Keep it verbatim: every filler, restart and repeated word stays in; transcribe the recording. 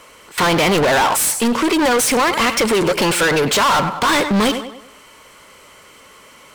find anywhere else, including those who aren't actively looking for a new job, but might